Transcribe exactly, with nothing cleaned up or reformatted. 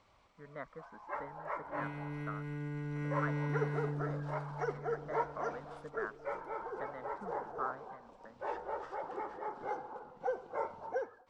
Your neck is as thin as a camel's stalk, and it might be a split. Your head fall into the basket, and then who will buy anything?